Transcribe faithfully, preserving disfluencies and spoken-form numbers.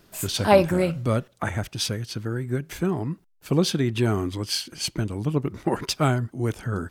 the second I agree. Half, but I have to say it's a very good film. Felicity Jones, let's spend a little bit more time with her.